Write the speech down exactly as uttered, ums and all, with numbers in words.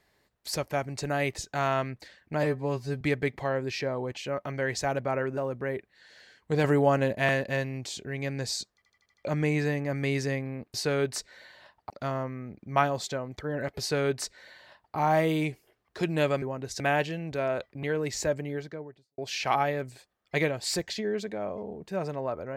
stuff happened tonight. Um, I'm not able to be a big part of the show, which I'm very sad about. I really celebrate with everyone and, and, and bring in this amazing, amazing episodes, um, milestone, three hundred episodes. I couldn't have anyone just imagined, uh, nearly seven years ago, we're just a little shy of, I don't know, six years ago, two thousand eleven, right?